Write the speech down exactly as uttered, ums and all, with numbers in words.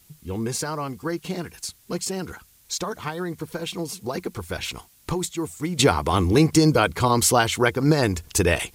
you'll miss out on great candidates like Sandra. Start hiring professionals like a professional. Post your free job on linkedin dot com slash recommend today.